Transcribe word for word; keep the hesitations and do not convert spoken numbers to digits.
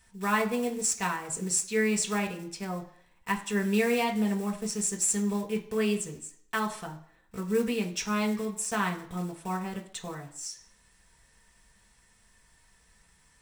writhing in the skies, a mysterious writing, till, after a myriad metamorphosis of symbol, it blazes, Alpha, a ruby and triangled sign upon the forehead of Taurus.